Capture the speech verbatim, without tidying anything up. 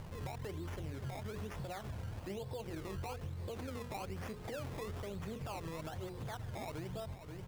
da Polícia Militar registrar o ocorrido. Então, os militares de Conceição de Ipanema, em Caparibe,